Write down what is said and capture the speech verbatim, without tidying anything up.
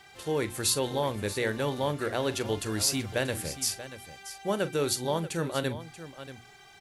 employed for so long that they are no longer eligible to receive benefits. One of those long-term unemployed